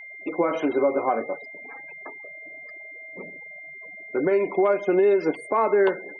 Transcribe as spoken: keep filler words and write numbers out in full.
Any questions about the Holocaust? The main question is, if Father